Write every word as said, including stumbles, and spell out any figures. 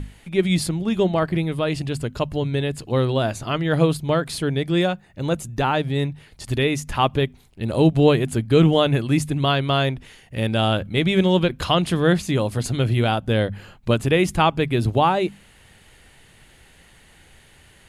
give you some legal marketing advice in just a couple of minutes or less. I'm your host, Mark Cerniglia, and let's dive in to today's topic. And oh boy, it's a good one, at least in my mind, and uh, maybe even a little bit controversial for some of you out there. But today's topic is why